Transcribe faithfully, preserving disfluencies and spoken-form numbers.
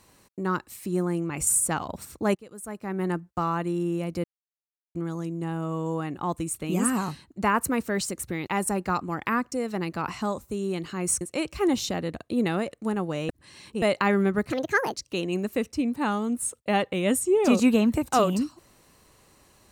not feeling myself. Like it was like I'm in a body I didn't really know and all these things. Yeah. That's my first experience. As I got more active and I got healthy in high school, it kind of shedded, you know, it went away. But I remember coming to college, gaining the fifteen pounds at A S U. Did you gain fifteen? Oh, t-